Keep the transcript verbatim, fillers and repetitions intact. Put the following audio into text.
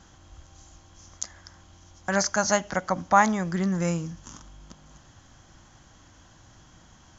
рассказать про компанию greenway